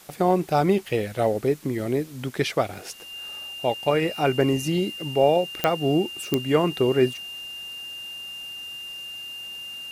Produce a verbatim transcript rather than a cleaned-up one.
آن تعمیق روابط میان دو کشور است. آقای البنیزی با پرابو سوبیانتو رئیس